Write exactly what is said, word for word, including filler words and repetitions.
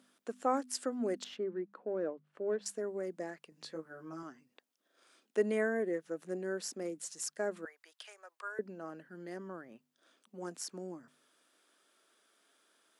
The thoughts from which she recoiled forced their way back into her mind. The narrative of the nursemaid's discovery became a burden on her memory once more.